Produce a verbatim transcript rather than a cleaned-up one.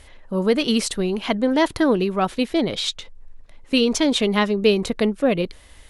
over the east wing had been left only roughly finished, the intention having been to convert it